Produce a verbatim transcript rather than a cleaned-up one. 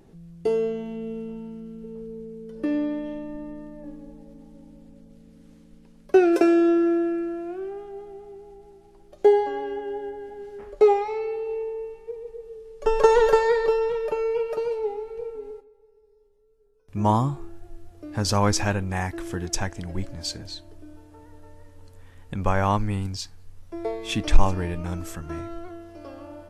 Ma has always had a knack for detecting weaknesses, and by all means, she tolerated none from me.